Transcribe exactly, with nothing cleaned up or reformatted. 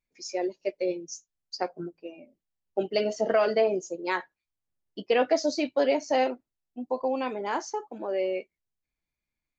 artificiales que te, o sea, como que cumplen ese rol de enseñar. Y creo que eso sí podría ser un poco una amenaza, como de